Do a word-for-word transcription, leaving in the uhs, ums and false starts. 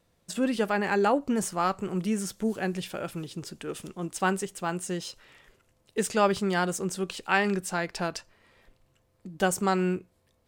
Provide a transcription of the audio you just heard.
als würde ich auf eine Erlaubnis warten, um dieses Buch endlich veröffentlichen zu dürfen. Und zwanzig zwanzig ist, glaube ich, ein Jahr, das uns wirklich allen gezeigt hat, dass man